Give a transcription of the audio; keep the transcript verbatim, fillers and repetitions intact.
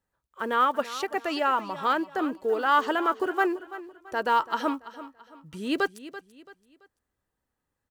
अनावश्यकतया महान्तं कोलाहलम् अकुर्वन् तदा अहं बीभत्सम्।